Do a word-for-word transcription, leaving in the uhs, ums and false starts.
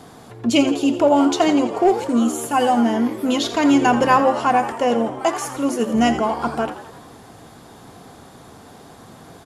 Dzięki połączeniu kuchni z salonem mieszkanie nabrało charakteru ekskluzywnego apartamentu.